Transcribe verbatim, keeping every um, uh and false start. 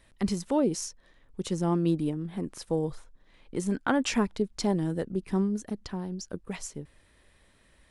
and his voice, which is our medium henceforth, is an unattractive tenor that becomes at times aggressive.